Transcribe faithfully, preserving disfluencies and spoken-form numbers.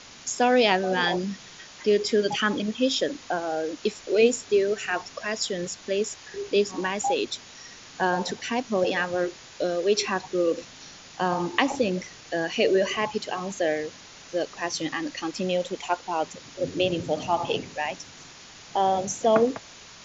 Sorry, everyone. Due to the time limitation, uh, if we still have questions, please leave a message uh, to Paipo in our uh, WeChat group. Um, I think uh, he will be happy to answer the question and continue to talk about the meaningful topic, right? Um, so